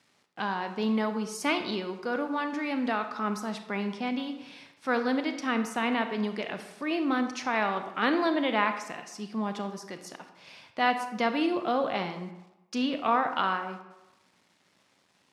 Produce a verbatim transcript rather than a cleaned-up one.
uh, they know we sent you, go to wondrium.com slash brain candy. For a limited time, sign up and you'll get a free month trial of unlimited access. You can watch all this good stuff. That's W O N D R I